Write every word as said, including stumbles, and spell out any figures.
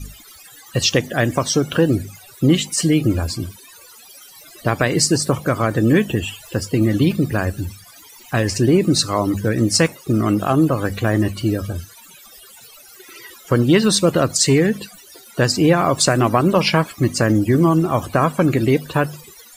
Es steckt einfach so drin. Nichts liegen lassen. Dabei ist es doch gerade nötig, dass Dinge liegen bleiben. Als Lebensraum für Insekten und andere kleine Tiere. Von Jesus wird erzählt, dass er auf seiner Wanderschaft mit seinen Jüngern auch davon gelebt hat,